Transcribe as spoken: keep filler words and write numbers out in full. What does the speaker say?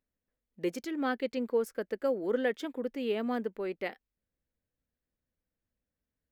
Digital marketing course கத்துக்க ஒரு லட்சம் கொடுத்து ஏமாந்து போயிட்டேன்.